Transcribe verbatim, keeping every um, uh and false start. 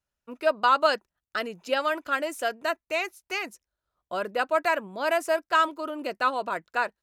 सामक्यो बाबत आनी जेवण खाणय सद्दां तेंच तेंच. अर्द्या पोटार मरसर काम करून घेता हो भाटकार.